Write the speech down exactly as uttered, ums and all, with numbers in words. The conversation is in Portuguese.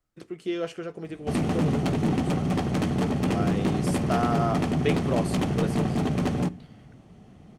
porque eu acho que eu já comentei com você, mas tá bem próximo, por assim dizer.